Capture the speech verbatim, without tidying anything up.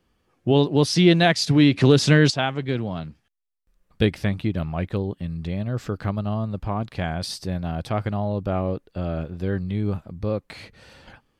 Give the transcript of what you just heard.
We'll we'll see you next week, listeners. Have a good one. Big thank you to Michael and Danner for coming on the podcast and uh, talking all about uh, their new book,